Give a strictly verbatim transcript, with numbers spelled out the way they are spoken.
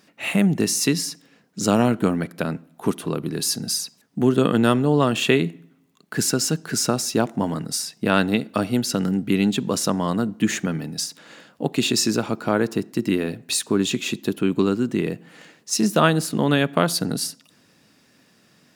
hem de siz zarar görmekten kurtulabilirsiniz. Burada önemli olan şey kısasa kısas yapmamanız. Yani ahimsanın birinci basamağına düşmemeniz. O kişi size hakaret etti diye, psikolojik şiddet uyguladı diye siz de aynısını ona yaparsanız